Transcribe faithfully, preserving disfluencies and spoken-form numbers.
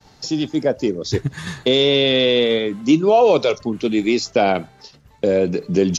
significativo, sì. E di nuovo dal punto di vista eh, del